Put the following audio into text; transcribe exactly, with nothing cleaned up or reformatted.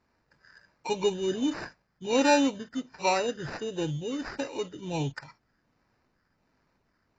Ko govoriš, morajo biti tvoje besede boljše od molka.